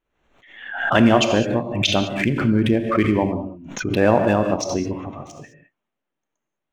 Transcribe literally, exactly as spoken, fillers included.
Ein Jahr später entstand die Filmkomödie Pretty Woman, zu der er das Drehbuch verfasste.